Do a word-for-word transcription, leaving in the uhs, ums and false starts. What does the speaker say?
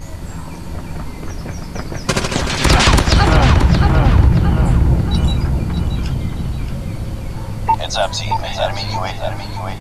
Heads up, team. Enemy U A V. Enemy U A V.